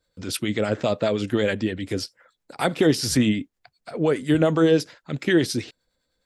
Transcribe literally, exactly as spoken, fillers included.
this week. And I thought that was a great idea because I'm curious to see what your number is. I'm curious to